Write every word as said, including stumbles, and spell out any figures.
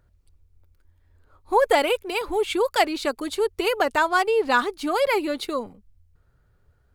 હું દરેકને હું શું કરી શકું છું તે બતાવવાની રાહ જોઈ રહ્યો છું.